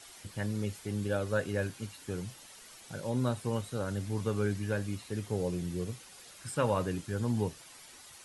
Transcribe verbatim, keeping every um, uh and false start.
Kendi mesleğimi biraz daha ilerletmek istiyorum. Hani ondan sonrası da hani burada böyle güzel bir işleri kovalayayım diyorum. Kısa vadeli planım bu.